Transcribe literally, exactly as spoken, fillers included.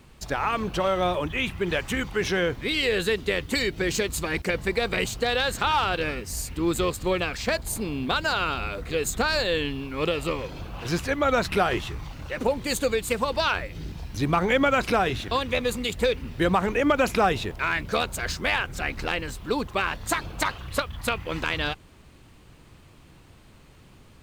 Der Abenteurer und ich bin der typische... Wir sind der typische zweiköpfige Wächter des Hades. Du suchst wohl nach Schätzen, Mana, Kristallen oder so. Es ist immer das Gleiche. Der Punkt ist, du willst hier vorbei. Sie machen immer das Gleiche. Und wir müssen dich töten. Wir machen immer das Gleiche. Ein kurzer Schmerz, ein kleines Blutbad. Zack, zack, zup, zup und deine...